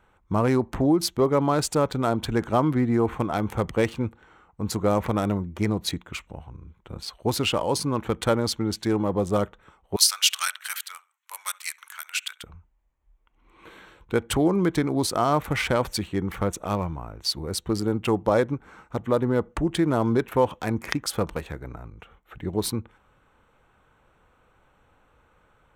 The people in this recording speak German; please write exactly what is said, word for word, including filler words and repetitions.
Mariupols Bürgermeister hat in einem Telegram-Video von einem Verbrechen und sogar von einem Genozid gesprochen. Das russische Außen- und Verteidigungsministerium aber sagt, Russlands Streitkräfte bombardierten keine Städte. Der Ton mit den U S A verschärft sich jedenfalls abermals. U S-Präsident Joe Biden hat Wladimir Putin am Mittwoch einen Kriegsverbrecher genannt. Für die Russen